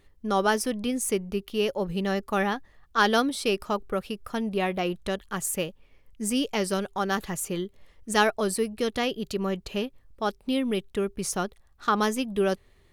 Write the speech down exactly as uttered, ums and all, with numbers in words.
নৱাজুদ্দিন ছিদ্দিকীয়ে অভিনয় কৰা আলম শ্বেইখক প্ৰশিক্ষণ দিয়াৰ দায়িত্বত আছে, যি এজন অনাথ আছিল যাৰ অযোগ্যতাই ইতিমধ্যে পত্নীৰ মৃত্যুৰ পিছত সামাজিক দূৰত্ব